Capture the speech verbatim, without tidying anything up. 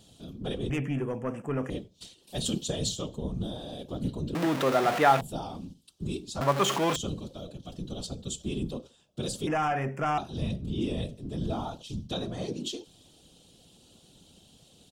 breve riepilogo un po' di quello che è successo con eh, qualche contributo dalla piazza di sabato scorso, il corteo che è partito da Santo Spirito per sfilare tra le vie della Città dei Medici.